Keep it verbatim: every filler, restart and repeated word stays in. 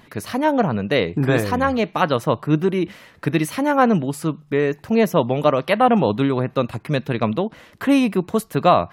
그 사냥을 하는데 그 네. 사냥에 빠져서 그들이 그들이 사냥하는 모습에 통해서 뭔가를 깨달음을 얻으려고 했던 다큐멘터리 감독 크레이그 포스트가